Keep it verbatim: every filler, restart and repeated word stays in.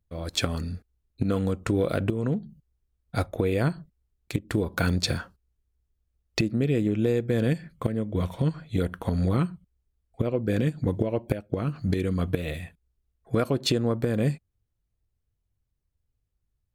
con nongo two adunu, akwiya ki two kanca. Tic me ryeyo lee bene konyo gwoko yot komwa, weko bene wagwoko pekwa bedo maber, weko cinwa bene